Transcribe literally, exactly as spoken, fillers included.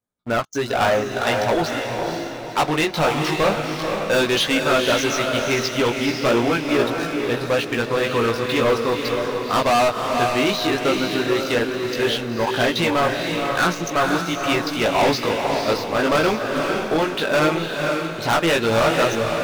merkt sich ein, ein tausend Abonnenter YouTuber äh, geschrieben hat, dass es sich die P S vier auf jeden Fall holen wird, wenn zum Beispiel das neue Call of Duty rauskommt. Aber für mich ist das natürlich jetzt inzwischen noch kein Thema. Erstens mal muss die P S vier rauskommen, das ist meine Meinung. Und ähm, ich habe ja gehört, dass